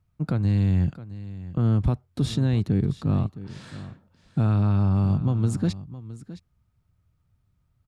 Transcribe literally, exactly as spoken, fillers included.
なんかね、うん、パッとしないというか、あー、まあ難しい。